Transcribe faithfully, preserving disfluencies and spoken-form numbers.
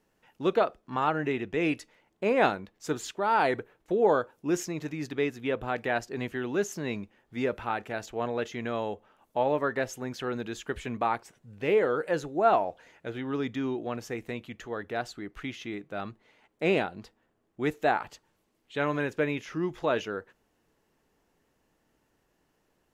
Look up Modern Day Debate and subscribe for listening to these debates via podcast. And if you're listening via podcast, I want to let you know all of our guest links are in the description box there, as well as we really do want to say thank you to our guests. We appreciate them. And with that, gentlemen, it's been a true pleasure.